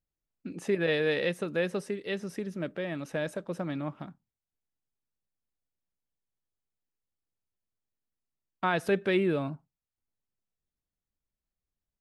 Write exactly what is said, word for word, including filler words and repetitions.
Sí, de, de esos, de esos, sir- esos siris me peguen, o sea, esa cosa me enoja. Ah, estoy pedido.